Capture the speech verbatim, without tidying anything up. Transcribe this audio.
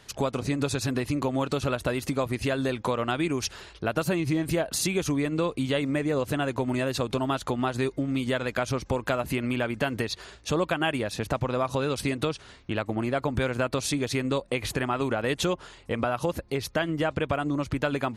cuatrocientos sesenta y cinco muertos en la estadística oficial del coronavirus. La tasa de incidencia sigue subiendo y ya hay media docena de comunidades autónomas con más de un millar de casos por cada cien mil habitantes. Solo Canarias está por debajo de doscientos y la comunidad con peores datos sigue siendo Extremadura. De hecho, en Badajoz están ya preparando un hospital de campaña